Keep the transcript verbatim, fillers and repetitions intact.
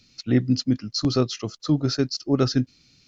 Lebensmittelzusatzstoff zugesetzt oder sind